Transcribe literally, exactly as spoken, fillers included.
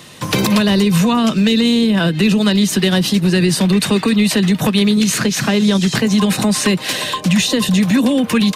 Voilà les voix mêlées des journalistes des R F I que vous avez sans doute reconnues, celle du Premier ministre israélien, du président français, du chef du bureau politique.